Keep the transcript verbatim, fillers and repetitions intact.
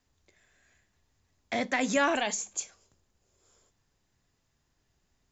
это ярость